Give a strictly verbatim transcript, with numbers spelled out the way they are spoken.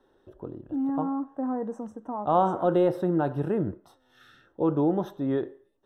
livet. Ja, ja, det har ju det som citat. Ja, också. Och det är så himla grymt. Och då måste ju